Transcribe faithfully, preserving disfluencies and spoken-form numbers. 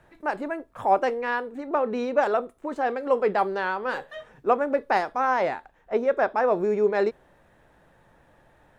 แบบที่มันขอแต่งงานที่เมาดีแบบแล้วผู้ชายแม่งลงไปดำน้ำอ่ะแล้วแม่งไปแปะป้ายอ่ะไอ้เหี้ยแปะป้ายบอก will you marry